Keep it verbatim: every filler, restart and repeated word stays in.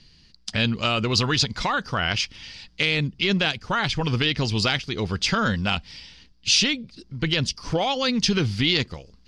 And uh, there was a recent car crash, and in that crash, one of the vehicles was actually overturned. Now, she begins crawling to the vehicle,